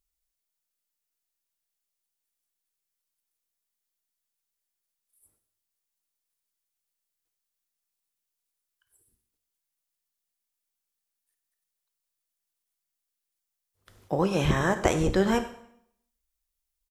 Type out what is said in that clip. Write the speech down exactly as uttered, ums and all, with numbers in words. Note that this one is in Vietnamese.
Ủa vậy hả? Tại vì tôi thấy